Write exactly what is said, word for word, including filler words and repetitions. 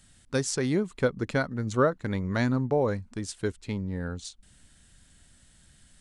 They say you've kept the captain's reckoning, man and boy, these fifteen years.